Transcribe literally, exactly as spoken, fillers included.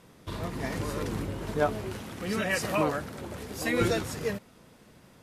Okay. So, yeah. Well, you want to have power. Same as that's in.